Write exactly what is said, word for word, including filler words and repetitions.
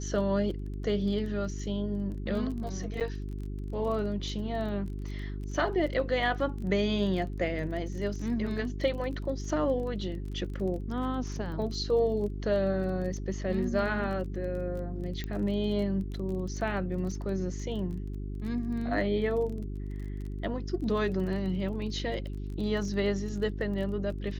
sensação terrível, assim. Eu não Uhum. conseguia. Pô, eu não tinha. Sabe, eu ganhava bem até, mas eu, eu Uhum. gastei muito com saúde. Tipo, Nossa. consulta Uhum. especializada, medicamento, sabe? Umas coisas assim. Uhum. Aí eu. É muito doido, né? Realmente é. E às vezes, dependendo da, pre-